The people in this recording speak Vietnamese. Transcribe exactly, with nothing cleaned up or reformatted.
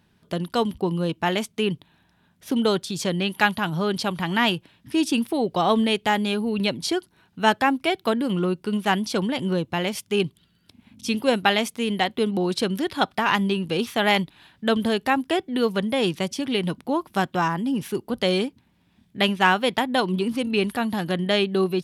tấn công của người Palestine. Xung đột chỉ trở nên căng thẳng hơn trong tháng này khi chính phủ của ông Netanyahu nhậm chức và cam kết có đường lối cứng rắn chống lại người Palestine. Chính quyền Palestine đã tuyên bố chấm dứt hợp tác an ninh với Israel, đồng thời cam kết đưa vấn đề ra trước Liên Hợp Quốc và Tòa án Hình sự Quốc tế. Đánh giá về tác động những diễn biến căng thẳng gần đây đối với